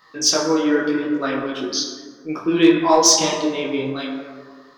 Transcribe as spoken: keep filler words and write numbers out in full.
in several European languages, including all Scandinavian languages.